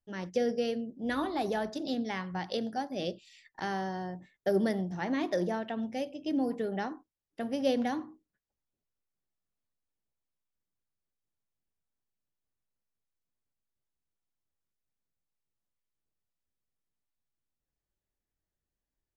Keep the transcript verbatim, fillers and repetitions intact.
mà chơi game nó là do chính em làm, và em có thể uh, tự mình thoải mái tự do trong cái cái cái môi trường đó, trong cái game đó.